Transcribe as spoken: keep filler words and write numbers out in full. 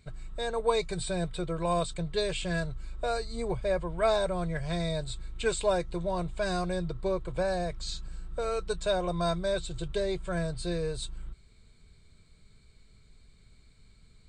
and awakens them to their lost condition, uh, you will have a right on your hands, just like the one found in the book of Acts. Uh, the title of my message today, friends, is